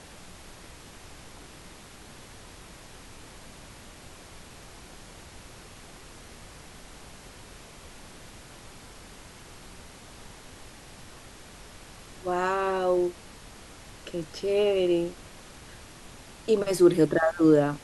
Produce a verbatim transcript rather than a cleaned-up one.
Wow, qué chévere. Y me surge otra duda.